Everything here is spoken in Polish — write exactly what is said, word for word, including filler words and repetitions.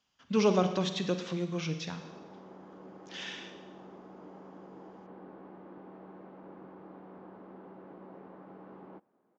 dużo wartości do twojego życia.